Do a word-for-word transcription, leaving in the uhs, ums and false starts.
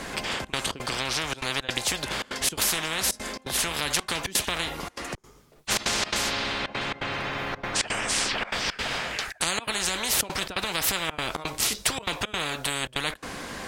notre grand jeu, vous en avez l'habitude, sur C L E S ou sur Radio Campus Paris. Alors les amis, sans plus tarder, on va faire un, un petit tour un peu de, de la